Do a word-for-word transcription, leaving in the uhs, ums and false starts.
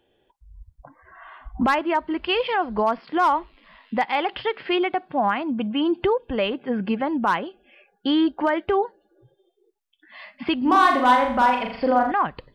By the application of Gauss' law, the electric field at a point between two plates is given by E equal to sigma divided by epsilon naught.